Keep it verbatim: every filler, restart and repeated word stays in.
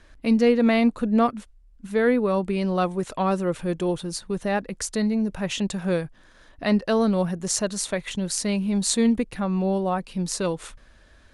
Indeed, a man could not very well be in love with either of her daughters without extending the passion to her, and Eleanor had the satisfaction of seeing him soon become more like himself.